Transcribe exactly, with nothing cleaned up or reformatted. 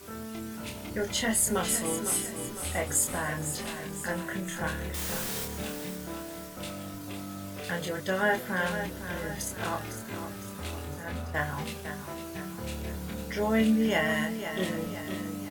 Your chest muscles expand and contract, and your diaphragm moves up and down, drawing the air in